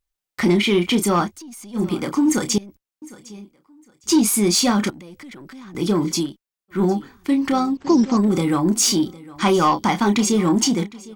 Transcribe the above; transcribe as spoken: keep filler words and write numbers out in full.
可能是制作祭祀用品的工作间。祭祀需要准备各种各样的用具，如分装供奉物的容器，还有摆放这些容器的